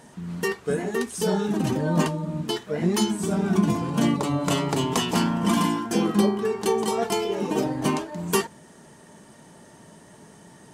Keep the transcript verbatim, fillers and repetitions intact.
Pensando, pensando, por lo que tú más quieras.